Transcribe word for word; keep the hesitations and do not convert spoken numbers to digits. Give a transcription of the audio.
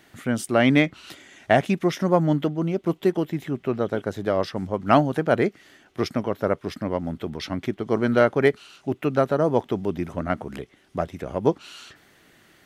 Conference লাইনে একই প্রশ্ন বা মন্তব্য নিয়ে প্রত্যেক অতিথি উত্তরদাতার কাছে যাওয়া সম্ভব নাও হতে পারে। প্রশ্নকর্তারা প্রশ্ন বা মন্তব্য সংক্ষিপ্ত করবেন দয়া করে। উত্তরদাতারাও বক্তব্য দীর্ঘ না করলে বাধিত হব।